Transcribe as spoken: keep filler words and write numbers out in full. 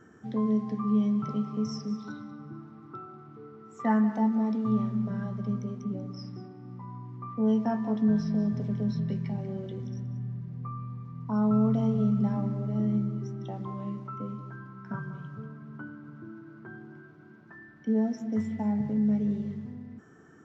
de tu vientre, Jesús. Santa María, Madre de Dios, ruega por nosotros los pecadores, ahora y en la hora de nuestra muerte. Amén. Dios te salve María,